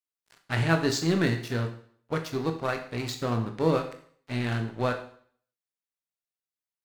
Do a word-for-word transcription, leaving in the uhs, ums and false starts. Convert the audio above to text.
I have this image of what you look like based on the book and what